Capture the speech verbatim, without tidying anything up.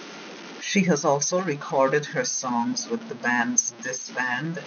She has also recorded her songs with the bands Disband!